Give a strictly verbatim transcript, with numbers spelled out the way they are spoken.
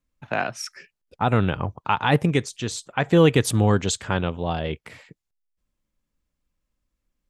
Ask. I don't know. I, I think it's just, I feel like it's more just kind of like